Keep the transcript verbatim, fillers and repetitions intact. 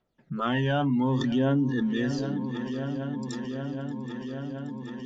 Maya, Morgan et Mason.